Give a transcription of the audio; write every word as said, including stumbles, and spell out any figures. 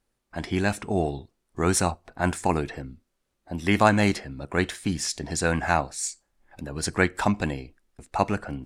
And he left all, rose up, and followed him. And Levi made him a great feast in his own house, and there was a great company of publicans